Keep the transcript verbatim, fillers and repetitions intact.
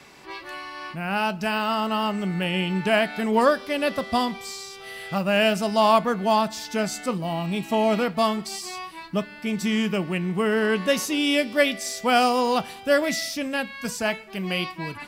Now down on the main deck and working at the pumps, there's a larboard watch just a longing for their bunks. Looking to the windward, they see a great swell. They're wishing that the second mate would